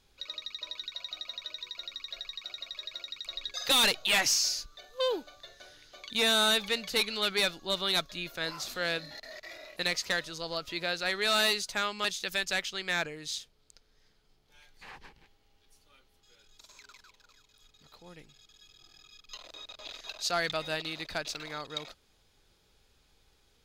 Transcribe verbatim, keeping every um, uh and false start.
Got it, yes! Woo! Yeah, I've been taking the liberty of leveling up defense for uh, the next character's level up because I realized how much defense actually matters. Recording. Sorry about that, I need to cut something out real quick.